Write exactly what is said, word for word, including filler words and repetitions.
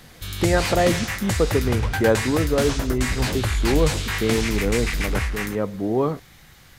Tem a praia de Pipa também, que é a duas horas e meia de João Pessoa, que tem um mirante, uma gastronomia boa.